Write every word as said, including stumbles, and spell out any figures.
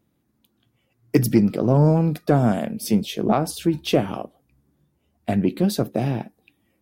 It's been a long time since she last reached out, and because of that,